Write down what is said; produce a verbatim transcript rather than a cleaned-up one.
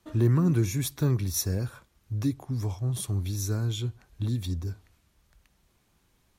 Les mains de Justin glissèrent, découvrant son visage livide.